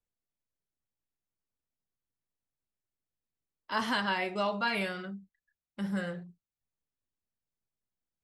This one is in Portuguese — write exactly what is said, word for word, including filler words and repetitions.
Ah, igual o baiano. Aham.